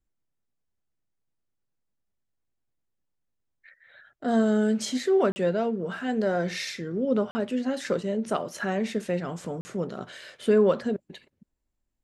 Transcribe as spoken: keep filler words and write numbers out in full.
嗯，其实我觉得武汉的食物的话，就是它首先早餐是非常丰富的，所以我特别推。